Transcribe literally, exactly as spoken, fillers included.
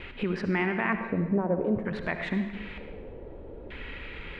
He was a man of action, not of introspection.